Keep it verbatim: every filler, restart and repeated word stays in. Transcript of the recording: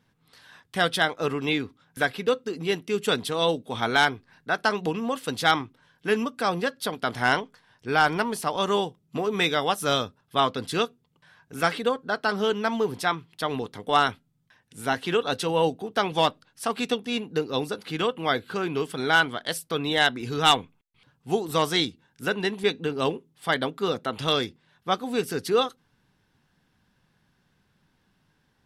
Theo trang Euronews, giá khí đốt tự nhiên tiêu chuẩn châu Âu của Hà Lan đã tăng bốn mươi mốt phần trăm lên mức cao nhất trong tám tháng là năm mươi sáu euro mỗi megawatt-giờ vào tuần trước. Giá khí đốt đã tăng hơn năm mươi phần trăm trong một tháng qua. Giá khí đốt ở châu Âu cũng tăng vọt sau khi thông tin đường ống dẫn khí đốt ngoài khơi nối Phần Lan và Estonia bị hư hỏng. Vụ rò rỉ dẫn đến việc đường ống phải đóng cửa tạm thời và công việc sửa chữa